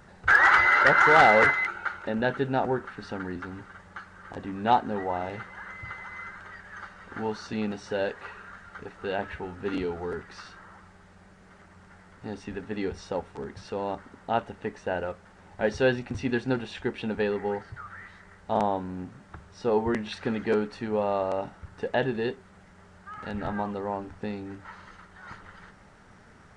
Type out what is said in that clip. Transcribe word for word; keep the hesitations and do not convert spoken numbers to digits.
That's loud, and that did not work for some reason. I do not know why. We'll see in a sec if the actual video works. Yeah, see, the video itself works, so I'll, I'll have to fix that up. Alright, so as you can see, there's no description available. Um, so we're just gonna go to uh, to edit it, and I'm on the wrong thing.